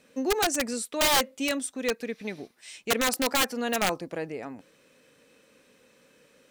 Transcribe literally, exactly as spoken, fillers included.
Teisingumas egzistuoja tiems, kurie turi pinigų. Ir mes nuo Katino ne veltui pradėjom.